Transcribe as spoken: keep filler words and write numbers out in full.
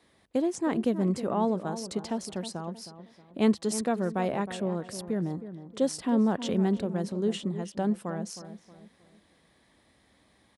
It is not given to all of us to test ourselves and discover by actual experiment just how much a mental resolution has done for us.